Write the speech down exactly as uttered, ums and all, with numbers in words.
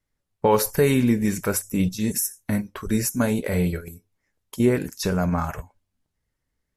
Poste ili disvastiĝis en turismaj ejoj, kiel ĉe la maro.